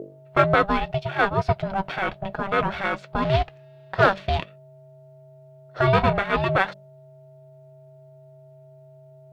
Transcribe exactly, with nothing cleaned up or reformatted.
و مواردی که حواستون رو پرت میکنه رو حذف کنید کافیه. حالا به محل مخصوص